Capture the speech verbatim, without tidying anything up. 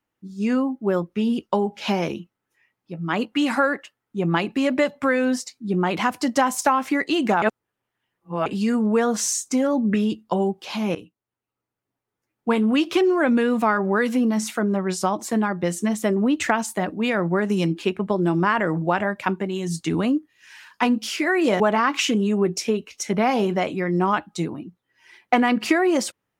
You will be okay. You might be hurt. You might be a bit bruised. You might have to dust off your ego. But you will still be okay. When we can remove our worthiness from the results in our business and we trust that we are worthy and capable no matter what our company is doing, I'm curious what action you would take today that you're not doing. And I'm curious